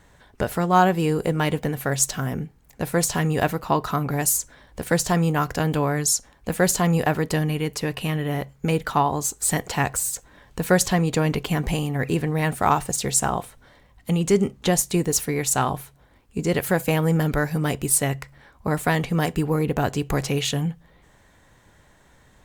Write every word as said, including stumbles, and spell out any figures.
But for a lot of you, it might have been the first time. The first time you ever called Congress, the first time you knocked on doors, the first time you ever donated to a candidate, made calls, sent texts, the first time you joined a campaign or even ran for office yourself. And you didn't just do this for yourself. You did it for a family member who might be sick, or a friend who might be worried about deportation.